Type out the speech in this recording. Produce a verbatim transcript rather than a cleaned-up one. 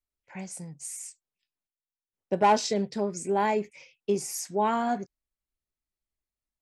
presence. The Baal Shem Tov's life is swathed